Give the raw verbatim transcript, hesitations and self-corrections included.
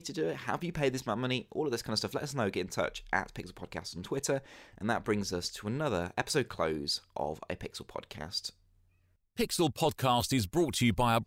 to do it? Have you paid this money? All of this kind of stuff. Let us know. Get in touch at Pixel Podcast on Twitter. And that brings us to another episode close of a Pixel Podcast. Pixel Podcast is brought to you by a